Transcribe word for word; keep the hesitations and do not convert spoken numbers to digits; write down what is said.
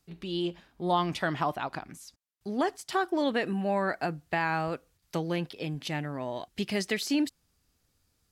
be long-term health outcomes. Let's talk a little bit more about the link in general, because there seems